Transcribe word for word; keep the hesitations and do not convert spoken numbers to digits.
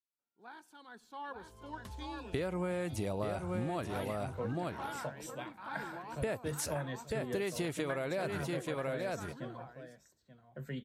Первое дело Молли. Молли. Пятница. третьего февраля, третьего февраля.